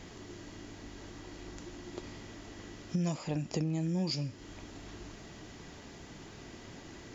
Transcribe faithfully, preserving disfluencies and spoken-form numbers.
нахрен ты мне нужен